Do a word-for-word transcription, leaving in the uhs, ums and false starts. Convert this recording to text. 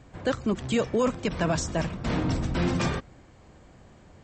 тық нүкте орг деп табастар.